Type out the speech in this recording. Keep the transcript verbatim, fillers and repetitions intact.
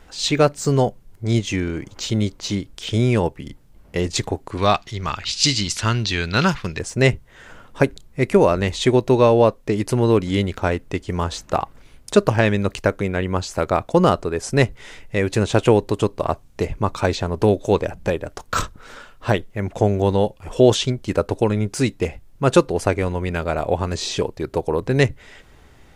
しがつのにじゅういちにち金曜日、えー、時刻は今しちじさんじゅうななふんですね。はい、えー、今日はね仕事が終わっていつも通り家に帰ってきました。ちょっと早めの帰宅になりましたが、この後ですね、えー、うちの社長とちょっと会って、まあ会社の動向であったりだとか、はい、今後の方針っていったところについて、まあちょっとお酒を飲みながらお話ししようというところでね、